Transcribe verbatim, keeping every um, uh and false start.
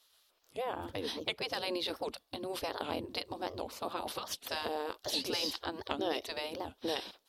Ja, weet ik, ik weet alleen niet zo goed in hoeverre hij op dit moment nog voor houvast uh, ontleent aan, aan nee. rituelen. Nee.